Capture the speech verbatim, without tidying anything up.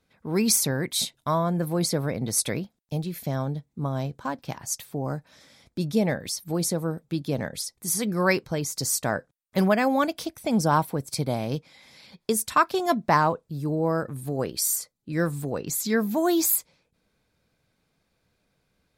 research on the voiceover industry, and you found my podcast for beginners, voiceover beginners. This is a great place to start. And what I want to kick things off with today is talking about your voice, your voice. Your voice